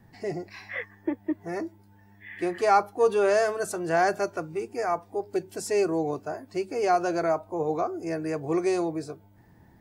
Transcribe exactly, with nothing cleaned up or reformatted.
हैं? क्योंकि आपको जो है हमने समझाया था तब भी कि आपको पित्त से रोग होता है, ठीक है, याद अगर आपको होगा या भूल गए वो भी सब।